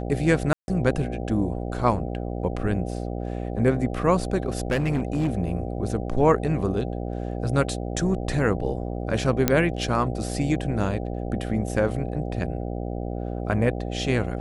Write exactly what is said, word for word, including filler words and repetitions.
If you have nothing better to do, Count or Prince, and if the prospect of spending an evening with a poor invalid is not too terrible, I shall be very charmed to see you tonight between seven and ten. Annette Scherer.